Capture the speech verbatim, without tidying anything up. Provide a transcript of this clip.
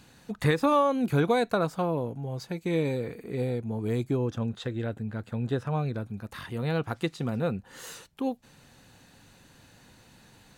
대선 결과에 따라서 뭐 세계의 뭐 외교 정책이라든가 경제 상황이라든가 다 영향을 받겠지만은 또